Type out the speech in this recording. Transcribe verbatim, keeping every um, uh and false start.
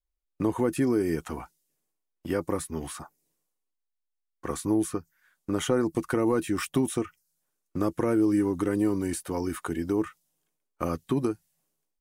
Но хватило и этого. Я проснулся. Проснулся, нашарил под кроватью штуцер, направил его граненые стволы в коридор, а оттуда